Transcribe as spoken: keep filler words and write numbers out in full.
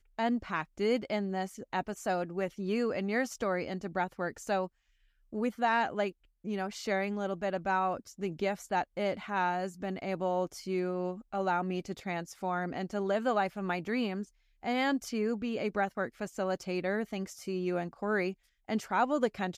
unpacked it in this episode with you and your story into breathwork. So with that, like, you know, sharing a little bit about the gifts that it has been able to allow me to transform and to live the life of my dreams and to be a breathwork facilitator, thanks to you and Corey, and travel the country